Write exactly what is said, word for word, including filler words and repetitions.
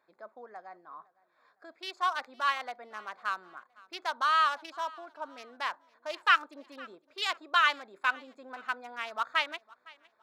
นิดก็พูดแล้วกันเนาะคือพี่ชอบอธิบายอะไรเป็นนามธรรมอ่ะพี่จะบ้าพี่ชอบพูดคอมเมนต์แบบเฮ้ยฟังจริงๆดิพี่อธิบายมาดิฟังจริงๆมันทำยังไงวะใครไม่